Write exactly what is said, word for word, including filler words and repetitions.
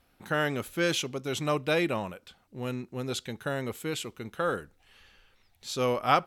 concurring official, but there's no date on it when, when this concurring official concurred. So I